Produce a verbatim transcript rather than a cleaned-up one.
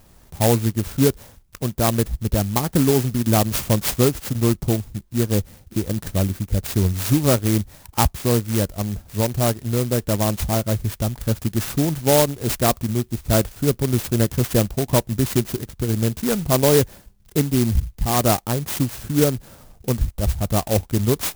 Pause geführt und damit mit der makellosen Bilanz von zwölf zu null Punkten ihre E M-Qualifikation souverän absolviert. Am Sonntag in Nürnberg, da waren zahlreiche Stammkräfte geschont worden. Es gab die Möglichkeit für Bundestrainer Christian Prokop ein bisschen zu experimentieren, ein paar neue in den Kader einzuführen und das hat er auch genutzt.